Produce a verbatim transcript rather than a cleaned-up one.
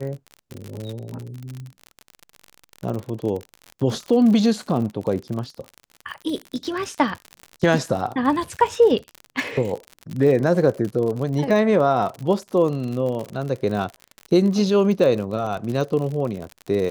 なるほど。ボストン美術館とか行きました？あ、い行きました。来ました。あ、懐かしい。そう。で、なぜかというと、もう2はい。回目は、ボストンの、なんだっけな、展示場みたいのが港の方にあって、